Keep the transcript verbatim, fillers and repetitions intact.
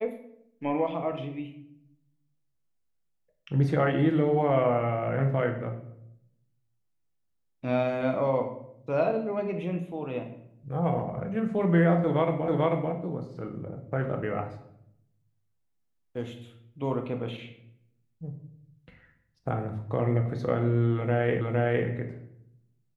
مروحة ار جي بي. ام سي اي اي اللي هو ام خمسة ده. اه آه. ده اللي هو جيب جين فور يعني. اه جيل اربعة بيقضي الغرب الغرب برضه، بس الفايف ده بيبقى احسن. قشطة، دورك يا باشا. استنى افكر لك في سؤال رايق رايق كده.